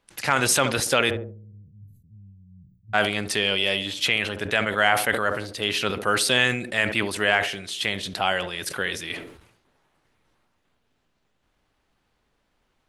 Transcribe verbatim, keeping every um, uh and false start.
kind of some of the study diving into, yeah, you just change like the demographic or representation of the person and people's reactions changed entirely. It's crazy.